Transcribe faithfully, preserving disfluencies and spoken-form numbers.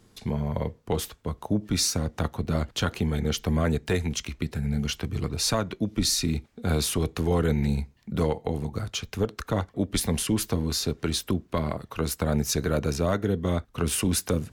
postupak upisa, tako da čak ima i nešto manje tehničkih pitanja nego što je bilo do sad. Upisi su otvoreni do ovoga četvrtka. Upisnom sustavu se pristupa kroz stranice Grada Zagreba, kroz sustav